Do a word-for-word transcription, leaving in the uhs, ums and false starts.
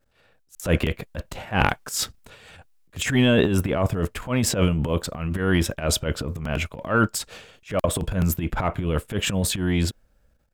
psychic attacks. Katrina is the author of twenty-seven books on various aspects of the magical arts. She also pens the popular fictional series